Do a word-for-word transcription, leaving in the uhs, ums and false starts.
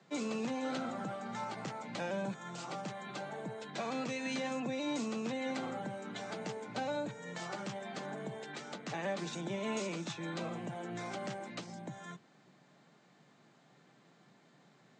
Uh, oh, baby, I'm winning. Oh, I appreciate you.